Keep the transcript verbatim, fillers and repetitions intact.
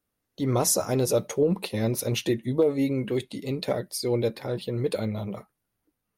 Die Masse eines Atomkerns entsteht überwiegend durch die Interaktion der Teilchen miteinander.